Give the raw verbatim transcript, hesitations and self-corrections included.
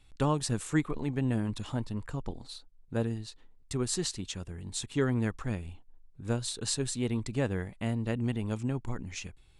Dogs have frequently been known to hunt in couples, that is, to assist each other in securing their prey, thus associating together and admitting of no partnership.